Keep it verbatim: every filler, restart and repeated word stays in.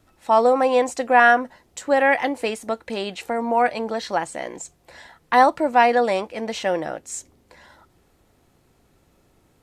Follow my Instagram, Twitter, and Facebook page for more English lessons. I'll provide a link in the show notes.